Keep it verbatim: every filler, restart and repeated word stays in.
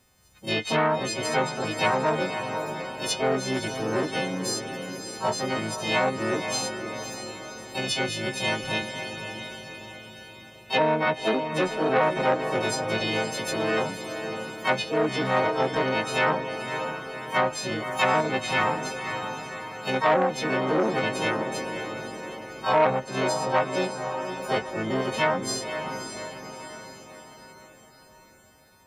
Your cow is excessively downloaded, expose you to pollutants, often use P I groups, and shows you can poop. And I think just to wrap it up for this video tutorial, I showed you how to open an account, how to add an account, and if I want to remove an account, all I have to do is select it, click Remove Accounts,